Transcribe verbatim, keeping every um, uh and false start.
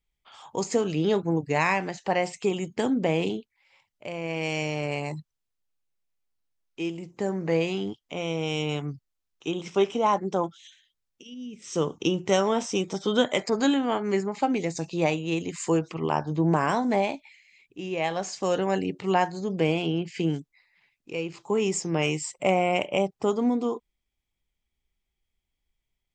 Ou se eu li em algum lugar, mas parece que ele também é, ele também é, ele foi criado, então isso. Então assim, tá tudo é tudo ali uma mesma família, só que aí ele foi pro lado do mal, né? E elas foram ali pro lado do bem, enfim. E aí ficou isso, mas é, é todo mundo.